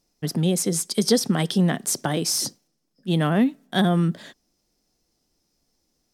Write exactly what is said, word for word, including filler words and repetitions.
miss is, is just making that space, you know. Um,